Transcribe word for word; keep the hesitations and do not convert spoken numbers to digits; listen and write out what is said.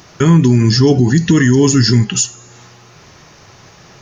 dando um jogo vitorioso juntos.